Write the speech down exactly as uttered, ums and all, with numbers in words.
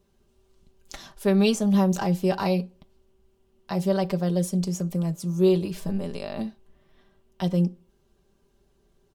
For me, sometimes I feel I I feel like if I listen to something that's really familiar, I think